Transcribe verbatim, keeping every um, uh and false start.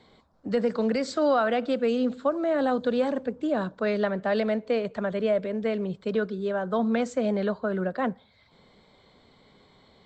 Desde el Congreso habrá que pedir informes a las autoridades respectivas, pues lamentablemente esta materia depende del ministerio que lleva dos meses en el ojo del huracán.